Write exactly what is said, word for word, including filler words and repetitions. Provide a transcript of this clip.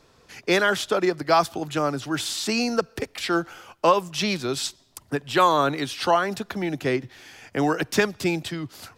in our study of the Gospel of John is we're seeing the picture of Jesus that John is trying to communicate, and we're attempting to